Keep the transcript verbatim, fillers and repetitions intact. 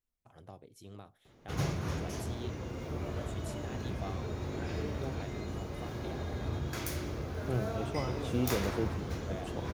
早上到北京嘛，然后转机或者去其他地方都还是很方便。嗯，没错啊，七点的飞机不错。